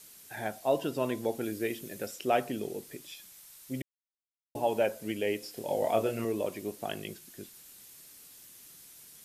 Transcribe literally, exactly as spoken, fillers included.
have ultrasonic vocalization at a slightly lower pitch. We don't know how that relates to our other neurological findings because